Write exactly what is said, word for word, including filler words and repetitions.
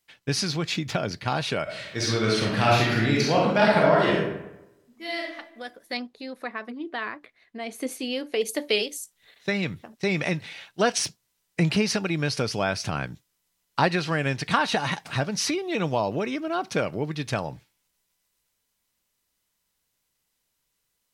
This is what she does. Kasha is with us from Kasha Creates. Welcome back. How are you? Good. Look, thank you for having me back. Nice to see you face to face. Same, same. And let's, in case somebody missed us last time, I just ran into Kasha. I haven't seen you in a while. What have you been up to? What would you tell them?